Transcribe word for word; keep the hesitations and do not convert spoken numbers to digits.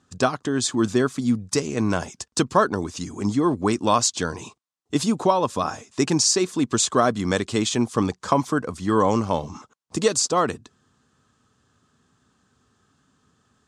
Doctors who are there for you day and night to partner with you in your weight loss journey. If you qualify, they can safely prescribe you medication from the comfort of your own home. To get started,